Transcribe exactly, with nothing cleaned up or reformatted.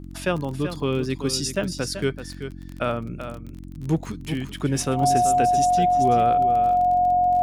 faire dans d'autres écosystèmes, parce que, parce que euh, beaucoup, tu, tu connais certainement cette statistique où... Euh,